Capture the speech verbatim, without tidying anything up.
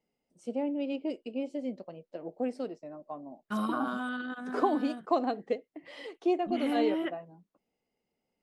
知り合いのイギリス人とかに行ったら怒りそうですね。なんかあの、スコーン、スコーンいっこなんて聞いたことないよみたいな。